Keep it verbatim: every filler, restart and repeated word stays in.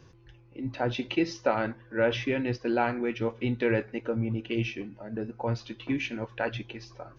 In Tajikistan, Russian is the language of inter-ethnic communication under the Constitution of Tajikistan.